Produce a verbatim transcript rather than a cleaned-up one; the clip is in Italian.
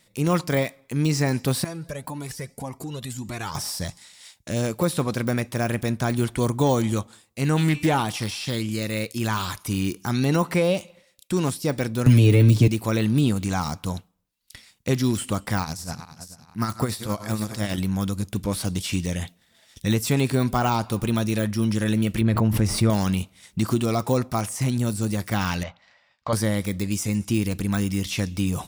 Inoltre mi sento sempre come se qualcuno ti superasse. Eh, questo potrebbe mettere a repentaglio il tuo orgoglio e non mi piace scegliere i lati, a meno che tu non stia per dormire e mi chiedi qual è il mio di lato. È giusto a casa, ma questo è un hotel in modo che tu possa decidere. Le lezioni che ho imparato prima di raggiungere le mie prime confessioni, di cui do la colpa al segno zodiacale, cose che devi sentire prima di dirci addio.